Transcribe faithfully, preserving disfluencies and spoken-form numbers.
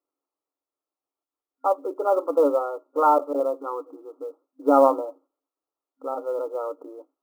अब इतना तो पता होगा क्लास वगैरह क्या होती है, जैसे जावा में क्लास वगैरह क्या होती है।